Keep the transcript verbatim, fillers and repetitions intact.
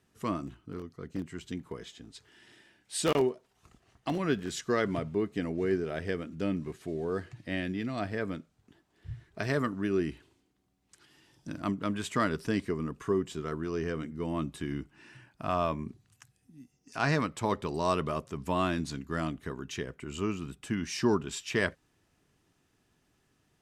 fun. They look like interesting questions. So I want to describe my book in a way that I haven't done before. And, you know, I haven't, I haven't really, I'm, I'm just trying to think of an approach that I really haven't gone to. Um, I haven't talked a lot about the vines and ground cover chapters. Those are the two shortest chapters.